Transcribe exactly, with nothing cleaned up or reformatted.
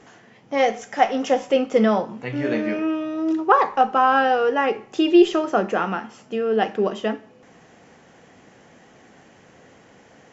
That's quite interesting to know. Thank you, thank you. Mm, what about like T V shows or dramas? Do you like to watch them?